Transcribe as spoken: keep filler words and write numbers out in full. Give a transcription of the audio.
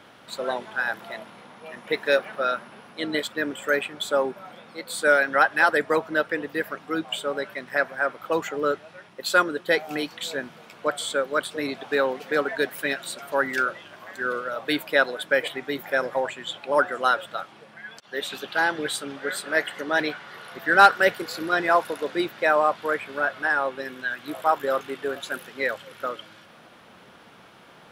it's a long time, can, can pick up uh, in this demonstration. So it's, uh, and right now they've broken up into different groups so they can have, have a closer look at some of the techniques and what's, uh, what's needed to build, build a good fence for your, your uh, beef cattle, especially beef cattle, horses, larger livestock. This is the time with some, with some extra money. If you're not making some money off of a beef cow operation right now, then uh, you probably ought to be doing something else, because